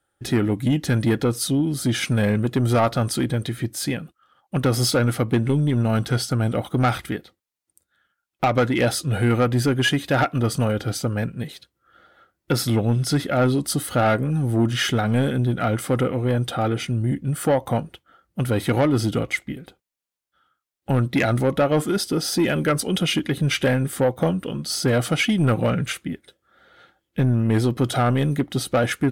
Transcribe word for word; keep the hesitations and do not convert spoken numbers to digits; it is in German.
Theologie tendiert dazu, sich schnell mit dem Satan zu identifizieren, und das ist eine Verbindung, die im Neuen Testament auch gemacht wird. Aber die ersten Hörer dieser Geschichte hatten das Neue Testament nicht. Es lohnt sich also zu fragen, wo die Schlange in den altvorderorientalischen Mythen vorkommt und welche Rolle sie dort spielt. Und die Antwort darauf ist, dass sie an ganz unterschiedlichen Stellen vorkommt und sehr verschiedene Rollen spielt. In Mesopotamien gibt es beispielsweise